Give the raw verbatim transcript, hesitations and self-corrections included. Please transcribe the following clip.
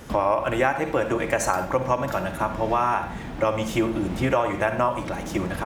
ขออนุญาตให้เปิดดูเอกสารพร้อมๆกันก่อนนะครับเพราะว่าเรามีคิวอื่นที่รออยู่ด้านนอกอีกหลายคิวนะครับ